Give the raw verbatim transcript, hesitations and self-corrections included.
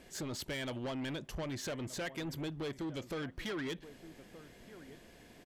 In a span of one minute, twenty-seven seconds, midway through the third period.